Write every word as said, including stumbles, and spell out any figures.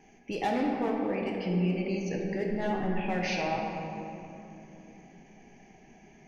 The unincorporated communities of Goodnow and Harshaw